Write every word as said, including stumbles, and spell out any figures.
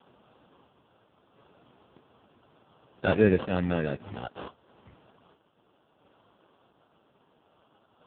That really sound no, that's not.